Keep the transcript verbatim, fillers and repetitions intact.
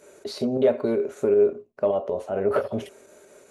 侵略する側とされる側